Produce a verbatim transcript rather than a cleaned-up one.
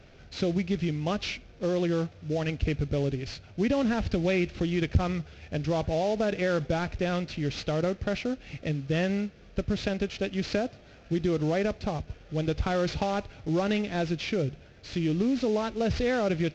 So we give you much earlier warning capabilities. We don't have to wait for you to come and drop all that air back down to your start-out pressure and then the percentage that you set. We do it right up top when the tire is hot, running as it should. So you lose a lot less air out of your